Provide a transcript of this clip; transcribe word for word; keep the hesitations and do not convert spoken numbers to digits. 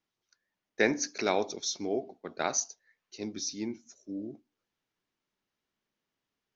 Dense clouds of smoke or dust can be seen through.